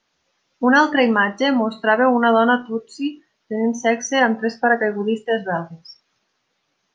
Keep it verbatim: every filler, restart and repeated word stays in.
Una altra imatge mostrava una dona tutsi tenint sexe amb tres paracaigudistes belgues.